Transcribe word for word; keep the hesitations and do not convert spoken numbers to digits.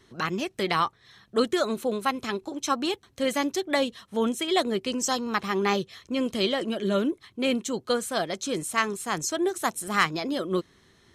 bán hết tới đó. Đối tượng Phùng Văn Thắng cũng cho biết, thời gian trước đây vốn dĩ là người kinh doanh mặt hàng này nhưng thấy lợi nhuận lớn nên chủ cơ sở đã chuyển sang sản xuất nước giặt giả nhãn hiệu nổi